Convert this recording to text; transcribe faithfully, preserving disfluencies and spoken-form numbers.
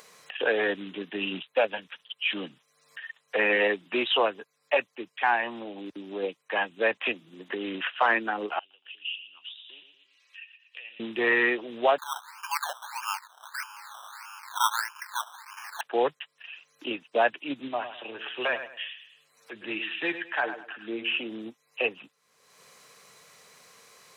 and the seventh of June. Uh, this was at the time we were gazetting the final allocation of seats. And uh, what report is that it must reflect the seat calculation as